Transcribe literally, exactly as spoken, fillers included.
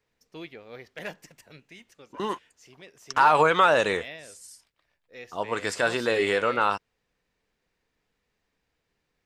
es tuyo. Oye, espérate tantito. O sea, mm. sí me, sí me ah, güey, madre. Este, no, porque es que así no le sé. dijeron a...